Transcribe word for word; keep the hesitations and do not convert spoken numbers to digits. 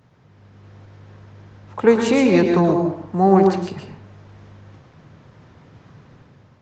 включи ютуб мультики